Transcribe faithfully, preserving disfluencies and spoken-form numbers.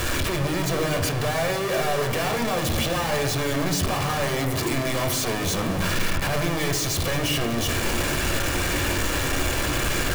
Big news around today uh, regarding those players who misbehaved in the off-season, having their suspensions